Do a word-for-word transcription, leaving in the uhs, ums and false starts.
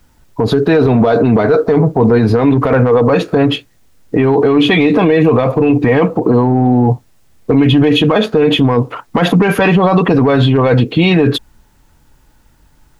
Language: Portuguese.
Com certeza, um baita, um baita tempo, pô, dois anos o cara joga bastante. Eu, eu cheguei também a jogar por um tempo, eu, eu me diverti bastante, mano. Mas tu prefere jogar do quê? Tu gosta de jogar de killer?